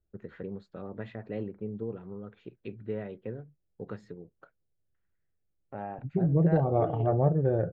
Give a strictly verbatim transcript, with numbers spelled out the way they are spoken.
بتفرق مستوى باشا، هتلاقي الاتنين دول عملوا لك شيء إبداعي كده وكسبوك. ف... برضه فأنت على قول على لي. مر